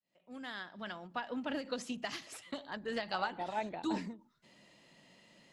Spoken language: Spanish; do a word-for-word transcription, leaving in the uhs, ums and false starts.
Una, bueno, un par, un par de cositas antes de acabar. Arranca, arranca. Tú,